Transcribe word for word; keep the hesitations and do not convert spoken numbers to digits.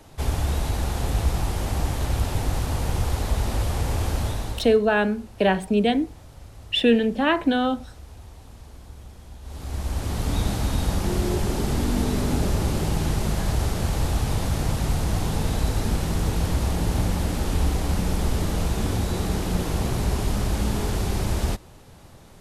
Přeju vám krásný den. Schönen Tag noch.